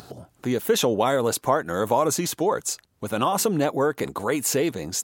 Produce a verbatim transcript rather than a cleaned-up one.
the official wireless partner of Odyssey Sports. With an awesome network and great savings,